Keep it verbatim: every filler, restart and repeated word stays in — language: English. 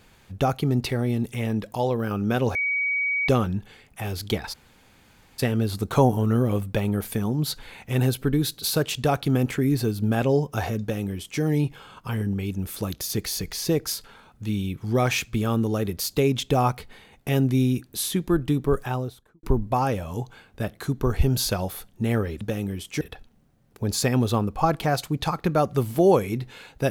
documentarian and all-around metalhead, done as guest. Sam is the co-owner of Banger Films and has produced such documentaries as Metal, A Headbanger's Journey, Iron Maiden Flight six six six, the Rush Beyond the Lighted Stage doc, and the super-duper Alice Cooper bio that Cooper himself narrated. Banger's Journey. When Sam was on the podcast, we talked about the void that